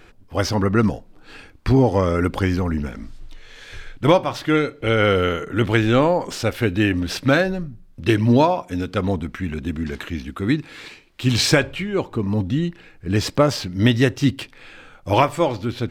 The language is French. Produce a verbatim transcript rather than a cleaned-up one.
vraisemblablement, pour euh, le président lui-même. D'abord parce que euh, le président, ça fait des semaines, des mois, et notamment depuis le début de la crise du Covid, qu'il sature, comme on dit, l'espace médiatique. Or, à force de